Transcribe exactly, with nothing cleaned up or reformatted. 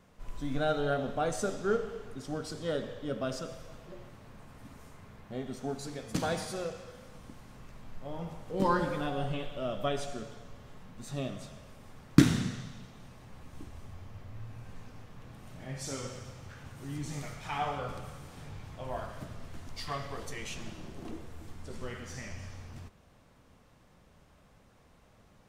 So you can either have a bicep grip. This works, yeah, yeah, bicep. Okay, this works against bicep. Um, or you can have a hand, uh, vice grip, just hands. Okay, so we're using the power of our trunk rotation to break his hands.